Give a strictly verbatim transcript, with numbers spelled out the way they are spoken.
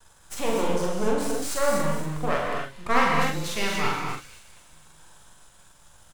Table is a roast sirloin pork garnished with shamrock.